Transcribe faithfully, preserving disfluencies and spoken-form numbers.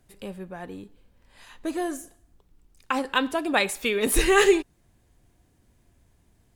everybody, because I, I'm talking about experience.